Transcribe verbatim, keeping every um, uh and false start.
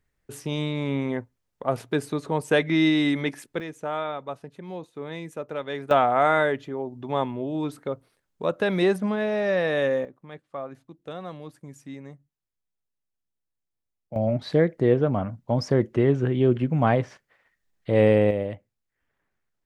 Assim, as pessoas conseguem meio que expressar bastante emoções através da arte ou de uma música, ou até mesmo é, como é que fala, escutando a música em si, né? Com certeza, mano. Com certeza. E eu digo mais.